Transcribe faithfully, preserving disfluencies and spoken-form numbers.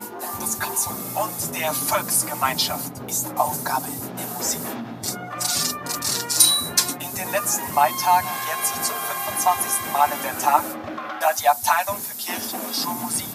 des Einzelnen und der Volksgemeinschaft ist Aufgabe der Musik. In den letzten Maitagen jährt sich zum fünfundzwanzigsten Mal in der Tag, da die Abteilung für Kirchen- und Schulmusik